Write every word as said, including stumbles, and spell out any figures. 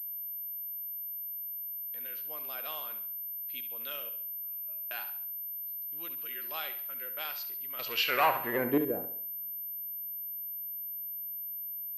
and there's one light on, people know where stuff's at. You wouldn't put your light under a basket. You might as well shut it off if you're going to do that.